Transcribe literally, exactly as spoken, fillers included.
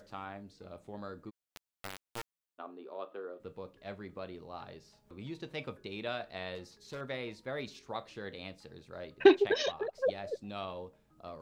Times, uh, former Google. I'm the author of the book Everybody Lies. We used to think of data as surveys, very structured answers, right? Checkbox, yes, no, uh,